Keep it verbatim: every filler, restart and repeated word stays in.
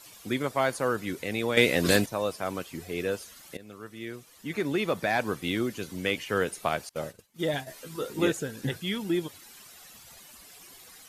leave a five-star review anyway, and then tell us how much you hate us in the review. You can leave a bad review, just make sure it's five stars. Yeah, l- listen, yeah. if you leave a